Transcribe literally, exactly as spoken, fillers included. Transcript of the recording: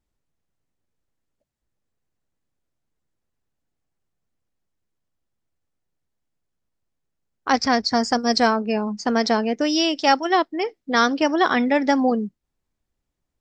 अच्छा अच्छा, समझ आ गया, समझ आ गया। तो ये क्या बोला आपने, नाम क्या बोला, अंडर द मून?